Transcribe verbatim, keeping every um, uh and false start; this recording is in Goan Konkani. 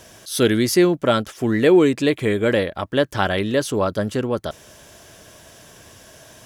सर्व्हिसे उपरांत फुडले वळींतले खेळगडे आपल्या थारायिल्ल्या सुवातांचेर वतात.